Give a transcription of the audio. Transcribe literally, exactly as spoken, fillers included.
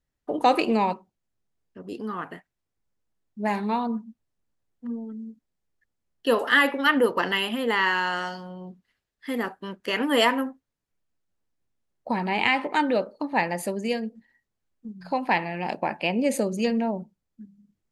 Cũng có vị ngọt. Có vị ngọt à? Và ngon. Ngon. Kiểu ai cũng ăn được quả này hay là hay là kén người ăn không? Quả này ai cũng ăn được, không phải là sầu riêng. Ừ. Không phải là loại quả kén như sầu riêng đâu.